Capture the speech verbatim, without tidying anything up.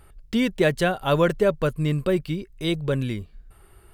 ती त्याच्या आवडत्या पत्नींपैकी एक बनली.